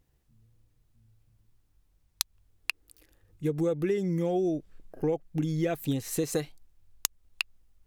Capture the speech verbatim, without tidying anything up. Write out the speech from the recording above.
Yabua blei nyou clok blia fian sese.